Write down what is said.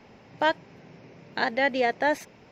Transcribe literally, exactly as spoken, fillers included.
Pak ada di atas.